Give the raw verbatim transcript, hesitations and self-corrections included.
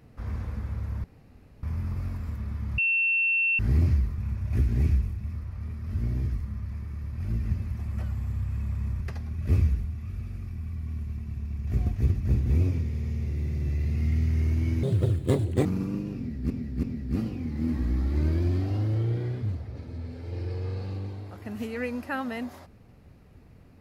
I can hear him coming.